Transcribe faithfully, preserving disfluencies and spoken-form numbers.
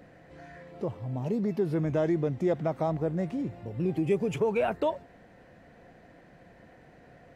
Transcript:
तो हमारी भी तो जिम्मेदारी बनती है अपना काम करने की। बबलू तुझे कुछ हो गया तो